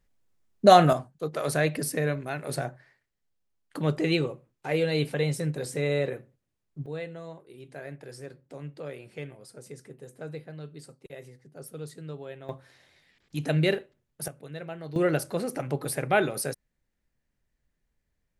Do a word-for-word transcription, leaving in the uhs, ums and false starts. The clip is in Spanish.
No, no, total, o sea, hay que ser, man, o sea, como te digo, hay una diferencia entre ser bueno y también entre ser tonto e ingenuo. O sea, si es que te estás dejando pisotear, si es que estás solo siendo bueno y también, o sea, poner mano dura a las cosas tampoco es ser malo. O sea,